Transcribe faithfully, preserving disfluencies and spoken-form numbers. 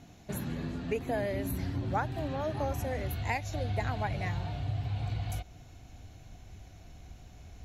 because Rock and Roller Coaster is actually down right now.